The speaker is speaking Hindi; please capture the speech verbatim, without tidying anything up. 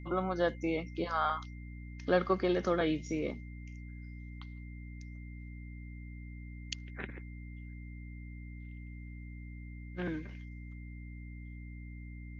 प्रॉब्लम हो जाती है कि हाँ लड़कों के लिए थोड़ा इजी है। हम्म